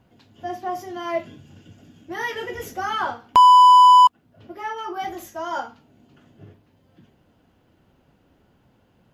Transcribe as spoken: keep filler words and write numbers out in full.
First person mode. Millie, look at the scar. Look how I wear the scar.